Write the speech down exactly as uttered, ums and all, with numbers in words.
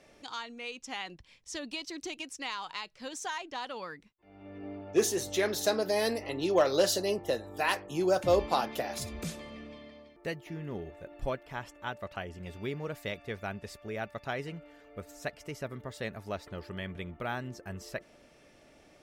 on May tenth. So get your tickets now at cosi dot org. This is Jim Semivan, and you are listening to That U F O Podcast. Did you know that podcast advertising is way more effective than display advertising, with sixty-seven percent of listeners remembering brands and six